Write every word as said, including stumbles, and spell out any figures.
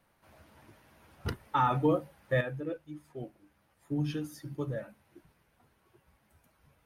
Água, pedra e fogo, fuja se puder.